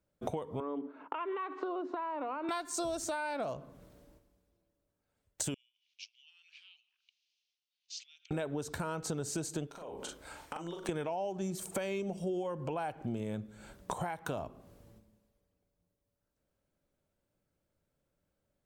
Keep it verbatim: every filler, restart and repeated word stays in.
courtroom, I'm not suicidal, I'm not suicidal. To that Wisconsin assistant coach. I'm looking at all these fame whore black men crack up.